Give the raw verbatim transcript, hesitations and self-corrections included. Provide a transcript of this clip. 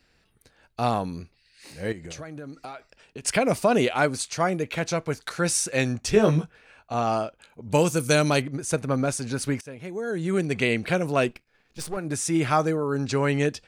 Um, there you go. Trying to, uh, it's kind of funny. I was trying to catch up with Chris and Tim. Uh, both of them, I sent them a message this week saying, hey, where are you in the game? Kind of like just wanting to see how they were enjoying it.